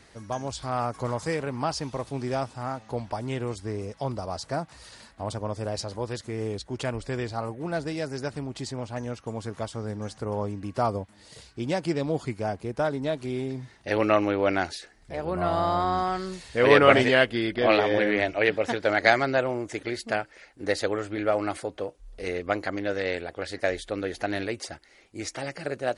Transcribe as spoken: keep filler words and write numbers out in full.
Vamos a conocer más en profundidad a compañeros de Onda Vasca. Vamos a conocer a esas voces que escuchan ustedes, algunas de ellas desde hace muchísimos años, como es el caso de nuestro invitado, Iñaki de Mújica. ¿Qué tal, Iñaki? Egunon, muy buenas. Egunon. Egunon, Iñaki. Qué Hola, bien. Muy bien. Oye, por cierto, me acaba de mandar un ciclista de Seguros Bilbao una foto. Eh, van camino de la clásica de Istondo y están en Leitza. Y está la carretera